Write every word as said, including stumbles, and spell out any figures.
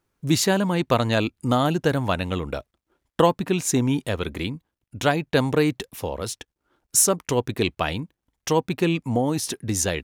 വിശാലമായി പറഞ്ഞാൽ നാല് തരം വനങ്ങളുണ്ട്, tropical semi evergreen, dry temperate forest, sub tropical pine, tropical moist decide.